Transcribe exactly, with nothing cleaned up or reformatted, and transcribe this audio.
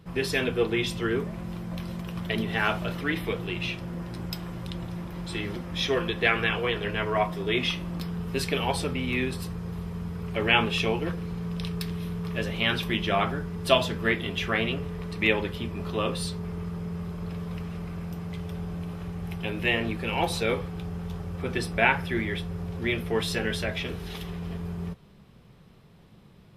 this end of the leash through, and you have a three foot leash. So you shortened it down that way and they're never off the leash. This can also be used around the shoulder as a hands-free jogger. It's also great in training to be able to keep them close. And then you can also put this back through your reinforced center section